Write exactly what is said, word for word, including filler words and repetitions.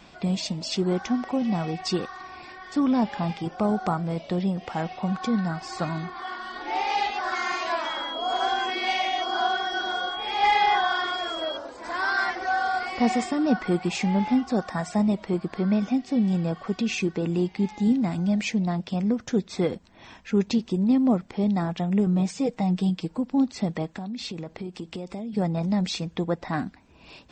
Denshin Shiwe Tomko Naweche, Zula Kanki Pau Pame Toring Parkom Tuna Song. Tasasane Pögi Shumul Henzo Tasane Pögi Pömel Henzo Nine Koti Shube Legu Dina Nyamshu Nanken Lututsu. Ruti ki nemor pe na ranglu mese tangen ki kupon tsebe kam shila pe ki gedar yone namshin tubatang.